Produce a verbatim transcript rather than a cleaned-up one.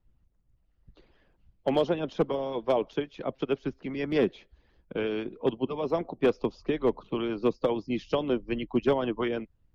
O marzenia trzeba walczyć, a przede wszystkim je mieć. Odbudowa Zamku Piastowskiego, który został zniszczony w wyniku działań wojennych,